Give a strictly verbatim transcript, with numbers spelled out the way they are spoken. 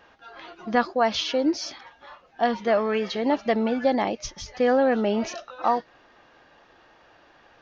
The questions of the origin of the Midianites still remains open.